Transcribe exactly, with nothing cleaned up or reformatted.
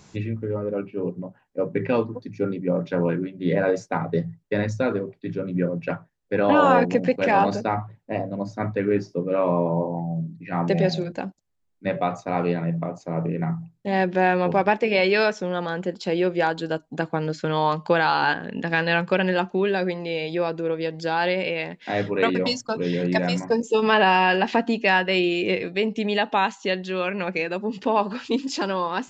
venticinque chilometri al giorno e ho beccato tutti i giorni pioggia poi, quindi era l'estate, piena estate con tutti i giorni pioggia, però Ah, che comunque peccato. nonosta- eh, nonostante questo però Ti è diciamo piaciuta? ne balza la pena, ne balza la pena. Eh beh, ma poi a Oh, parte che io sono un amante, cioè io viaggio da, da quando sono ancora, da quando ero ancora nella culla, quindi io adoro viaggiare, e... eh, pure però io, capisco, pure io, capisco idem. insomma la, la fatica dei ventimila passi al giorno che dopo un po' cominciano a